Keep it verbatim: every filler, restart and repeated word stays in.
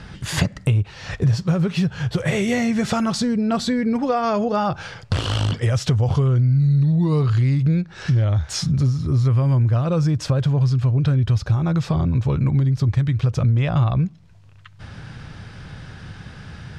Fett, ey. Das war wirklich so, ey, ey, wir fahren nach Süden, nach Süden, hurra, hurra. Pff, erste Woche nur Regen. Ja. Das, das, da waren wir am Gardasee. Zweite Woche sind wir runter in die Toskana gefahren und wollten unbedingt so einen Campingplatz am Meer haben.